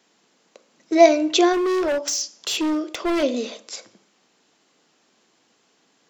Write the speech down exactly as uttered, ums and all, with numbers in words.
Then Johnny walks to toilet.